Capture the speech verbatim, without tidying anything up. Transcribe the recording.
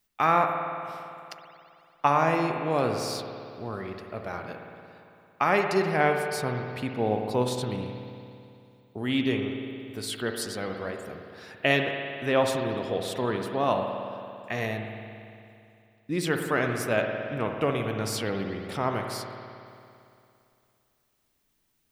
Uh, I was worried about it. I did have some people close to me reading the scripts as I would write them. And they also knew the whole story as well. And these are friends that, you know, don't even necessarily read comics.